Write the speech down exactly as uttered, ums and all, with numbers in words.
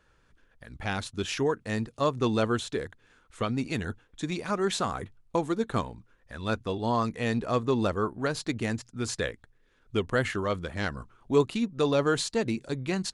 and pass the short end of the lever stick from the inner to the outer side over the comb, and let the long end of the lever rest against the stake. The pressure of the hammer will keep the lever steady against